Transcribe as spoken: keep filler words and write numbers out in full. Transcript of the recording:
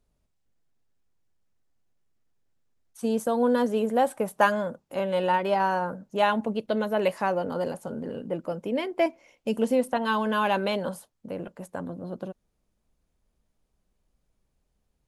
Sí, son unas islas que están en el área ya un poquito más alejado, ¿no? De la zona del, del continente. Inclusive están a una hora menos de lo que estamos nosotros.